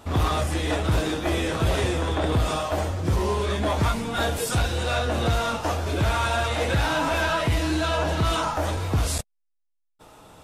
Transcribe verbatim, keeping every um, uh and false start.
ما في قلبي غير الله نور محمد صلى الله لا إله